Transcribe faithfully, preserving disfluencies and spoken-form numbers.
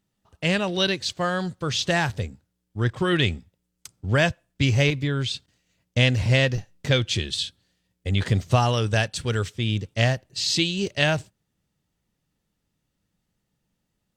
analytics firm for staffing, recruiting, ref behaviors, and head coaches. And you can follow that Twitter feed at C F